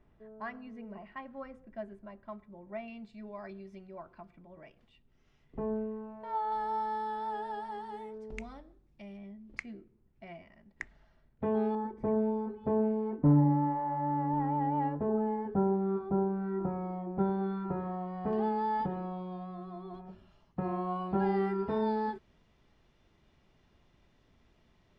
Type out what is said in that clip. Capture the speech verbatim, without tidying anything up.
I'm using my high voice because it's my comfortable range. You are using your comfortable range. But one and two and but tell me back when summer's in the meadow, or when the